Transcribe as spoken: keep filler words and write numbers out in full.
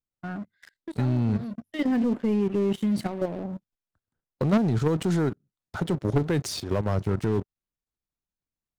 啊，嗯，所以它就可以就是生小狗。那你说就是它就不会被骑了吗？就是这个